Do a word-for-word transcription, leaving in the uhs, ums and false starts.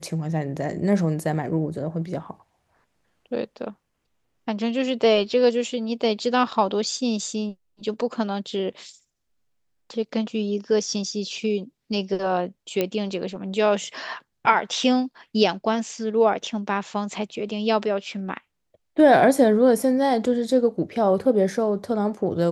情况下，你再那时候你再买入，我觉得会比较好。对的。反正就是得这个，就是你得知道好多信息，你就不可能只只根据一个信息去那个决定这个什么，你就要是耳听眼观四路，耳听八方，才决定要不要去买。对，而且如果现在就是这个股票特别受特朗普的